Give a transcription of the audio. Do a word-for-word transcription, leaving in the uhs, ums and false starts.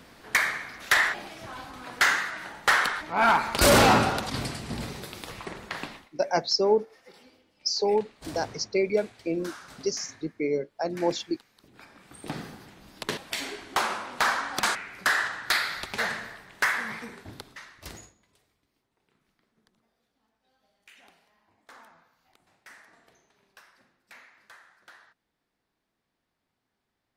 The episode showed the stadium in disrepair and mostly